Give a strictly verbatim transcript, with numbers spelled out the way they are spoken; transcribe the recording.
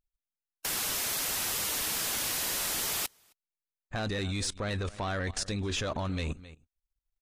How dare you spray the fire extinguisher on me?